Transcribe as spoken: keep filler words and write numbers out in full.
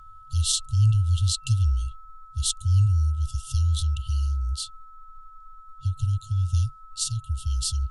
I squander what is given me, a squanderer with a thousand hands. How can I call that sacrificing?